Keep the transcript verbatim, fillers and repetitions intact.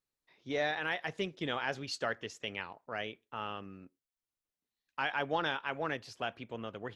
Yeah. And I, I think, you know, as we start this thing out, right, um, I, I want to, I want to just let people know that we're